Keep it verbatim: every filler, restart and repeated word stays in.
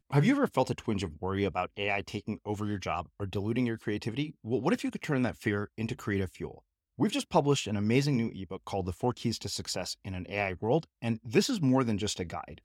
Have you ever felt a twinge of worry about A I taking over your job or diluting your creativity? Well, what if you could turn that fear into creative fuel? We've just published an amazing new ebook called The Four Keys to Success in an A I World, and this is more than just a guide.